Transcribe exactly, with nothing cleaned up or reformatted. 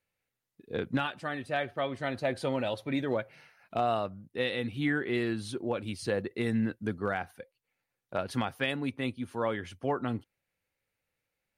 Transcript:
uh, not trying to tag, probably trying to tag someone else, but either way. Uh, and here is what he said in the graphic. Uh, to my family, thank you for all your support. And